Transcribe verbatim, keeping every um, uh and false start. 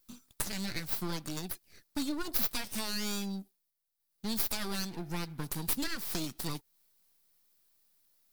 Taylor and Ford did, but you want to start having, you start wearing red buttons, not fake, like